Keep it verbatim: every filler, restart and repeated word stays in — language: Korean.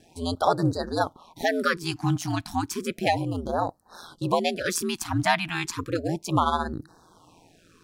그는 떠든 죄로요 한 가지 곤충을 더 채집해야 했는데요. 이번엔 열심히 잠자리를 잡으려고 했지만